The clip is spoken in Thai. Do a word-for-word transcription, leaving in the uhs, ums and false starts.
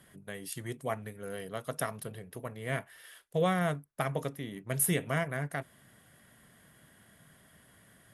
ในชีวิตวันหนึ่งเลยแล้วก็จำจนถึงทุกวันนี้เพราะว่าตามปกติมันเสี่ยงมากนะการ